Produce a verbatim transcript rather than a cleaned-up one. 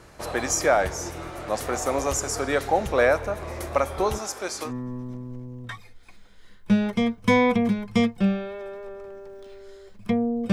Periciais. Nós prestamos assessoria completa para todas as pessoas.